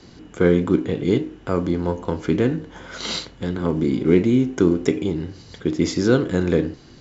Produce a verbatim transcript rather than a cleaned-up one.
very good at it I'll be more confident and I'll be ready to take in criticism and learn